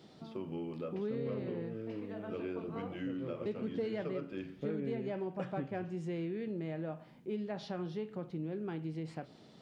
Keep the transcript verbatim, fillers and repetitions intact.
Sauveau, là, oui. Le revenu, la Écoutez, il y avait, je vais vous dire, il y a mon papa qui en disait une, mais alors, il l'a changé continuellement. Il disait ça.